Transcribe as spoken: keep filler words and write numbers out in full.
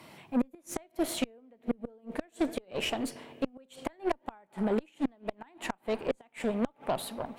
And it is safe to assume that we will incur situations in which telling apart malicious and benign traffic is actually not possible.